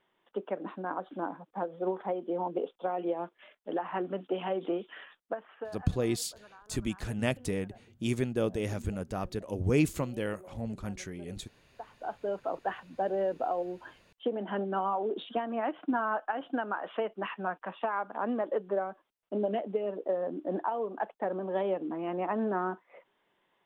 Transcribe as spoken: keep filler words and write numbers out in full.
افتكر نحن عشنا هالظروف هيدي هون باستراليا لهالمده هيدي. The place to be connected, even though they have been adopted away from their home country. Into تحت قصف أو تحت ضرب أو شيء من هالنوع. يعني عشنا عشنا مأساة نحن كشعب، عنا القدرة إنه نقدر نقاوم أكثر من غيرنا. يعني عنا